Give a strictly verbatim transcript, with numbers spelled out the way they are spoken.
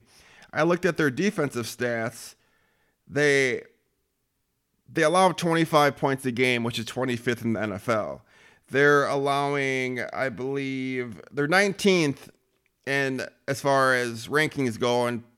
I looked at their defensive stats. They they allow twenty-five points a game, which is twenty-fifth in the N F L. They're allowing, I believe, they're nineteenth in as far as rankings go in